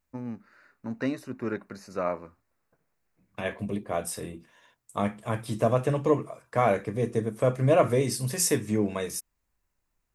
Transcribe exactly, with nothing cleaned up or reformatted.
não, não tem a estrutura que precisava. É complicado isso aí. A- Aqui tava tendo problema. Cara, quer ver? Teve... Foi a primeira vez, não sei se você viu, mas